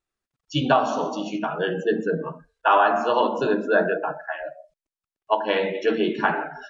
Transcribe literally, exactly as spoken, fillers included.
进到手机去打认认证嘛，打完之后这个自然就打开了 ，OK， 你就可以看了。